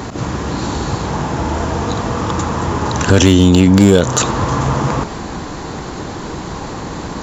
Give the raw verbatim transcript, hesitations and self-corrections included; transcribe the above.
ренегат